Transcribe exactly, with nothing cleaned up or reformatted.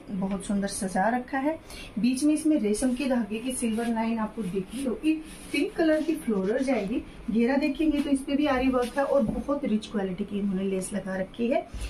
बहुत सुंदर सजा रखा है। बीच में इसमें रेशम के धागे की सिल्वर लाइन आपको दिख रही होगी। पिंक कलर की फ्लोरल जाएगी। घेरा देखेंगे तो इस पे भी आरी वर्क है और बहुत रिच क्वालिटी की इन्होंने लेस लगा रखी है।